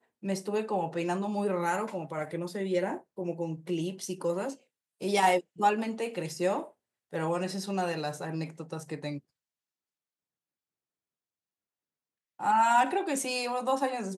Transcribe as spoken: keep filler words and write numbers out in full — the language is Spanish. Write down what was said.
me estuve como peinando muy raro, como para que no se viera, como con clips y cosas. Y ya eventualmente creció, pero bueno, esa es una de las anécdotas que tengo. Ah, creo que sí, unos dos años